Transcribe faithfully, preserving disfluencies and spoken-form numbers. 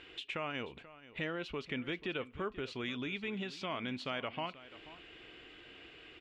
child. Harris was convicted of purposely leaving his son inside a hot